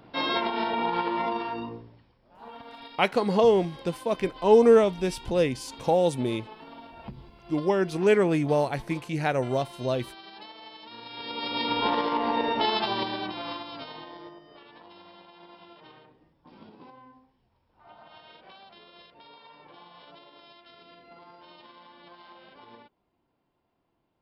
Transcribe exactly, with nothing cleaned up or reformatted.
I come home, the fucking owner of this place calls me. The words literally, well, I think he had a rough life.